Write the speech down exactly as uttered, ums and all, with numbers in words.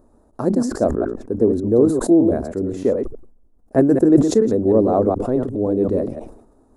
I discovered that there was no schoolmaster in the ship, and that the midshipmen were allowed a pint of wine a day.